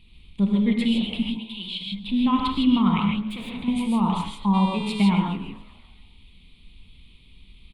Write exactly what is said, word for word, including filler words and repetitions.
The liberty of communication cannot be mine till it has lost all its value.